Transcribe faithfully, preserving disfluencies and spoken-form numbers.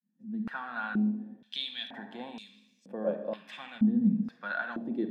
they count on game after game for right. a ton of innings, but I don't think it